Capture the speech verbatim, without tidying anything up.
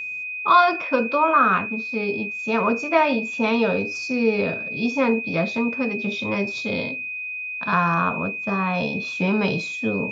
哦，可多啦，就是以前我记得以前有一次印象比较深刻的就是那次啊、我在学美术。